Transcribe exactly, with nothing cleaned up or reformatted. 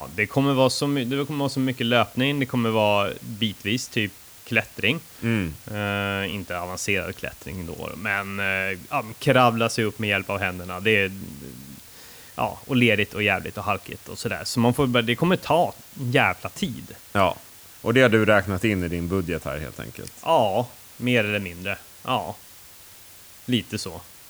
Det kommer vara så, det kommer vara så mycket löpning. Det kommer vara bitvis typ klättring. Mm. Uh, inte avancerad klättring då. Men uh, ja, kravla sig upp med hjälp av händerna. Det är ja, och ledigt och jävligt och halkigt och sådär. Så man får, det kommer ta en jävla tid. Ja, och det har du räknat in i din budget här helt enkelt. Ja, mer eller mindre. Ja, lite så.